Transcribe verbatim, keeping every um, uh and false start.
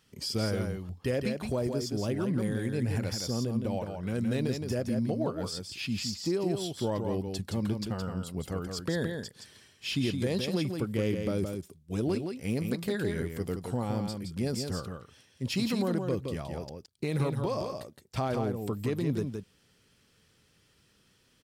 So, so Debbie, Debbie Cuevas later married and had a son and daughter. And, and then as Debbie, Debbie Morris, she still struggled to come to terms with her experience. She eventually forgave both Willie and Vicario for their crimes against her. And she even wrote a book, y'all. In her book, titled Forgiving the